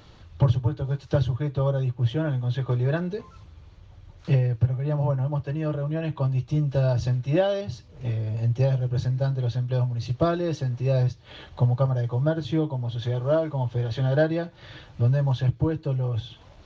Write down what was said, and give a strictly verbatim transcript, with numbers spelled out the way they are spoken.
Por supuesto que esto está sujeto ahora a discusión en el Consejo Deliberante, eh, pero queríamos, bueno, hemos tenido reuniones con distintas entidades, eh, entidades representantes de los empleados municipales, entidades como Cámara de Comercio, como Sociedad Rural, como Federación Agraria, donde hemos expuesto los